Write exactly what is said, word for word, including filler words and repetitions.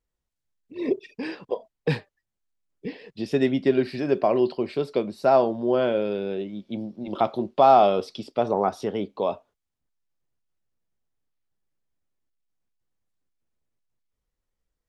J'essaie d'éviter le sujet, de parler autre chose, comme ça, au moins, euh, il, il, m- il me raconte pas euh, ce qui se passe dans la série, quoi.